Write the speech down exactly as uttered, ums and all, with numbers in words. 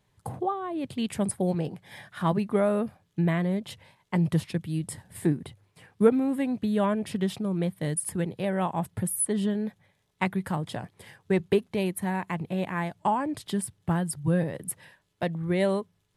quietly transforming how we grow, manage, and distribute food. We're moving beyond traditional methods to an era of precision agriculture, where big data and A I aren't just buzzwords, but real